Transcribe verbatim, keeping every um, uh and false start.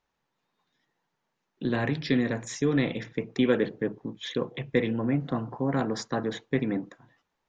La rigenerazione effettiva del prepuzio è per il momento ancora allo stadio sperimentale.